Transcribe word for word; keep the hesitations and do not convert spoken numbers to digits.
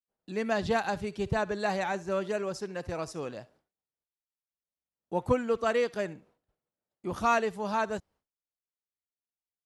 لما جاء في كتاب الله عز وجل وسنة رسوله، وكل طريق يخالف هذا